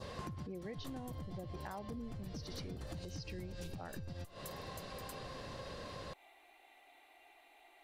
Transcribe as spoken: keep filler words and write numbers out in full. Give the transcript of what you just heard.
The original is at the Albany Institute of History and Art.